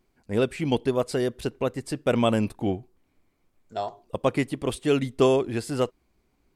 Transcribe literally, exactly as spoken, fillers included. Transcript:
Nejlepší motivace je předplatit si permanentku. No. A pak je ti prostě líto, že si za